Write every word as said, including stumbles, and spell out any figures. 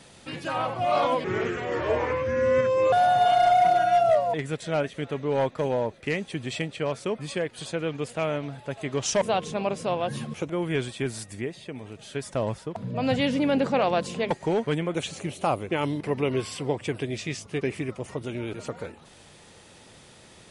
Jak zaczynaliśmy, to było około pięć do dziesięciu osób. Dzisiaj jak przyszedłem, dostałem takiego szoku. Zacznę morsować. Muszę go uwierzyć, jest dwieście, może trzysta osób. Mam nadzieję, że nie będę chorować. Jak... Bo nie mogę wszystkim stawić. Miałem problemy z łokciem tenisisty. W tej chwili po wchodzeniu jest okej.